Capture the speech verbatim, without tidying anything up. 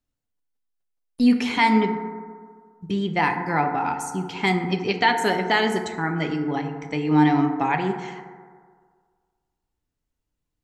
you can be that girl boss. You can, if, if that's a, if that is a term that you like, that you want to embody,